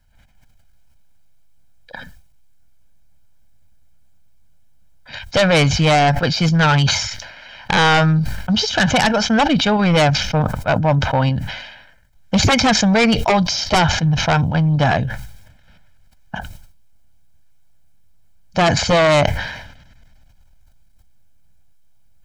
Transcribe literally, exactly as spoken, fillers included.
There is, yeah, which is nice. Um, I'm just trying to think. I got some lovely jewellery there for, at one point. They seem to have some really odd stuff in the front window. That's it.